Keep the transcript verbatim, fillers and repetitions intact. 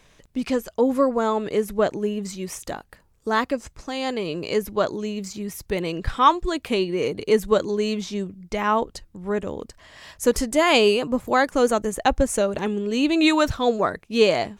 because overwhelm is what leaves you stuck. Lack of planning is what leaves you spinning. Complicated is what leaves you doubt-riddled. So today, before I close out this episode, I'm leaving you with homework. Yeah,